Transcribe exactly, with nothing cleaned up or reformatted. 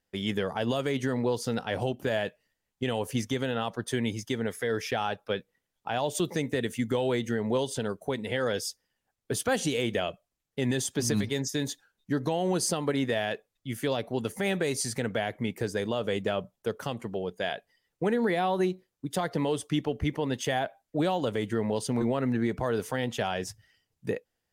either. I love Adrian Wilson. I hope that, you know, if he's given an opportunity, he's given a fair shot. But I also think that if you go Adrian Wilson or Quentin Harris, especially A-Dub in this specific mm-hmm. instance, you're going with somebody that you feel like, well, the fan base is going to back me because they love A-Dub. They're comfortable with that. When in reality, we talk to most people, people in the chat, we all love Adrian Wilson. We want him to be a part of the franchise. That